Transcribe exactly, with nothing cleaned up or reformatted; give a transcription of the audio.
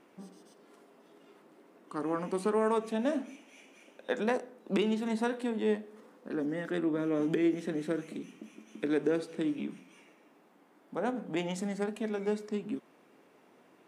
કરવાનો તો સરવાળો જ છે ને, એટલે બે નિશાની સરખી છે. એટલે મેં કર્યું હાલો બે નિશાની સરખી એટલે દસ થઈ ગયું. બરાબર, બે નિશાની સરખી એટલે દસ થઈ ગયું.